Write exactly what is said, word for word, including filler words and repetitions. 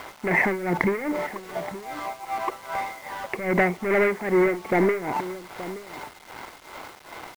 Lasciamo la prima. Ok, dai, non la voglio fare niente, la mia.